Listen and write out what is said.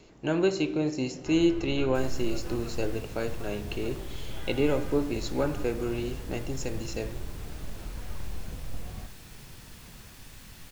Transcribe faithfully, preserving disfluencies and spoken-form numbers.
Number sequence is T three one six two seven five nine K and date of birth is first February nineteen seventy seven.